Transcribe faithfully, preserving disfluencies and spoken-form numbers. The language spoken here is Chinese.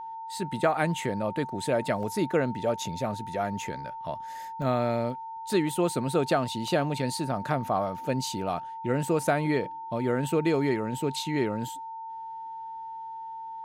是比较安全的、哦，对股市来讲，我自己个人比较倾向是比较安全的。好、哦，那至于说什么时候降息，现在目前市场看法分歧了，有人说三月，哦，有人说六月，有人说七月，有人